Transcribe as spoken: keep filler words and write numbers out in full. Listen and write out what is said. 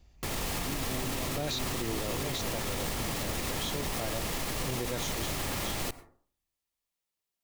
Más escriure una història documental del seu pare en diversos llibres.